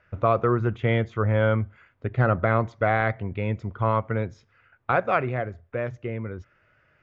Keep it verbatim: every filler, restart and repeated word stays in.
I thought there was a chance for him to kind of bounce back and gain some confidence. I thought he had his best game of his